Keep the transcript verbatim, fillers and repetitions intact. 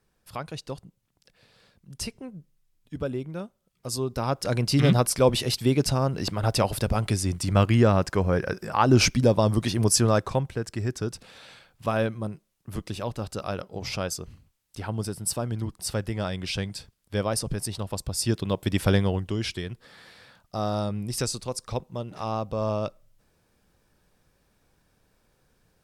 Frankreich doch einen Ticken überlegender. Also da hat Argentinien, mhm. hat es, glaube ich, echt wehgetan. Ich, man hat ja auch auf der Bank gesehen, Di Maria hat geheult. Alle Spieler waren wirklich emotional komplett gehittet, weil man wirklich auch dachte, Alter, oh scheiße, die haben uns jetzt in zwei Minuten zwei Dinge eingeschenkt. Wer weiß, ob jetzt nicht noch was passiert und ob wir die Verlängerung durchstehen. Ähm, nichtsdestotrotz kommt man aber